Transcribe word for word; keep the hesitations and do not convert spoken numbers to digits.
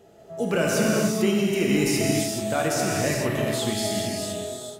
O Brasil não tem interesse em disputar esse recorde de suicídios.